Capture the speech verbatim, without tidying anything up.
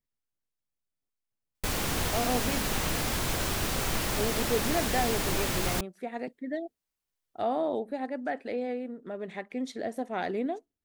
اه جدا. وبتودينا في داهية بجد، يعني في حاجات كده. اه، وفي حاجات بقى تلاقيها ايه، ما بنحكمش للأسف عقلنا،